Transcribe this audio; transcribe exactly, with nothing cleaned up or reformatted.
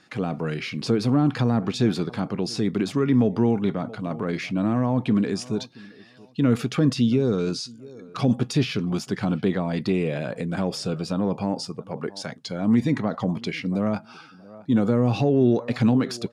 collaboration. So it's around collaboratives with a capital C, but it's really more broadly about collaboration. And our argument is that, you know, for twenty years, competition was the kind of big idea in the health service and other parts of the public sector. And when we think about competition, there are, you know, there are whole economics